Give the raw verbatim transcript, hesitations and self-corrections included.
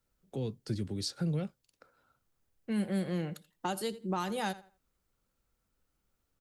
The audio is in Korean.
거 드디어 보기 시작한 거야? 응, 응, 응. 아직 많이 알,